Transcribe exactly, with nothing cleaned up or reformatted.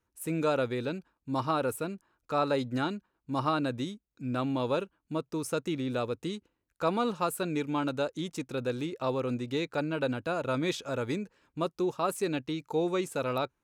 ಸಿಂಗಾರವೇಲನ್, ಮಹಾರಸನ್, ಕಾಲೈಜ್ಞಾನ್, ಮಹಾನದಿ, ನಮ್ಮವರ್ ಮತ್ತು ಸತಿ ಲೀಲಾವತಿ. ಕಮಲ್ ಹಾಸನ್ ನಿರ್ಮಾಣದ ಈ ಚಿತ್ರದಲ್ಲಿ ಅವರೊಂದಿಗೆ ಕನ್ನಡ ನಟ ರಮೇಶ್ ಅರವಿಂದ್ ಮತ್ತು ಹಾಸ್ಯನಟಿ ಕೋವೈ ಸರಳಾ